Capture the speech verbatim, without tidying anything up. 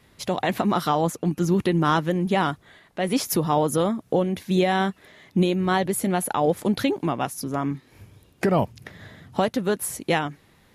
ich doch einfach mal raus und besuche den Marvin, ja, bei sich zu Hause und wir nehmen mal ein bisschen was auf und trinken mal was zusammen. Genau. Heute wird's, ja,